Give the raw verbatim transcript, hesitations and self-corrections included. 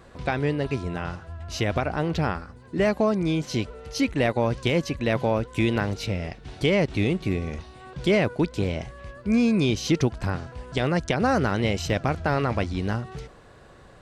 感染那个人啊，血白安查，那个年纪即那个阶级那个就能切，阶短短，阶古阶，年年习足他，让那加拿大呢血白当那把人呢。